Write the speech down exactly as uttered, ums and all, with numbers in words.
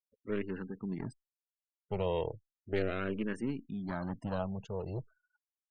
religioso entre comillas, pero ver a alguien así y ya le tiraba mucho odio.